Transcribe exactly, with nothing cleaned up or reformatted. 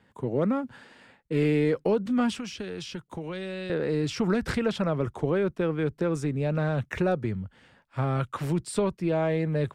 קורונה. עוד משהו ש, שקורה, שוב, לא התחיל השנה, אבל קורה יותר ויותר, זה עניין הקלאבים. הקבוצות יין,